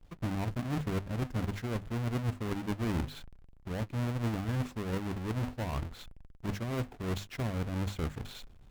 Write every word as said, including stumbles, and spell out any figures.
Open off and enter it at a temperature of three hundred forty degrees, walking over the iron floor with wooden clogs, which are of course charred on the surface.